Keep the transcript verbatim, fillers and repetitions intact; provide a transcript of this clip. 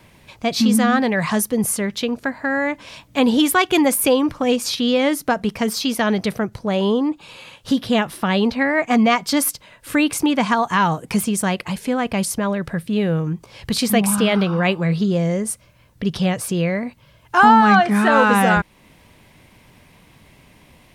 that she's mm-hmm. on, and her husband's searching for her. And he's like in the same place she is, but because she's on a different plane, he can't find her. And that just freaks me the hell out because he's like, I feel like I smell her perfume. But she's like wow. standing right where he is, but he can't see her. Oh, oh my God. It's so bizarre.